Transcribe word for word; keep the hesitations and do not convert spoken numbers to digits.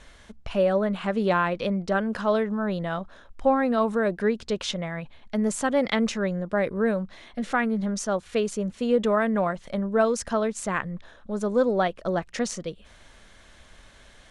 pale and heavy-eyed in dun-colored merino, poring over a Greek dictionary, and the sudden entering the bright room and finding himself facing Theodora North in rose-colored satin was a little like electricity.